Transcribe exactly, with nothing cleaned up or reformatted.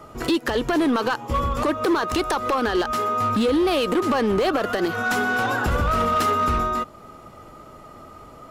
ಈ ಕಲ್ಪನನ್ ಮಗ ಕೊಟ್ಟು ಮಾತ್ಗೆ ತಪ್ಪೋನಲ್ಲ, ಎಲ್ಲೇ ಇದ್ರು ಬಂದೇ ಬರ್ತಾನೆ.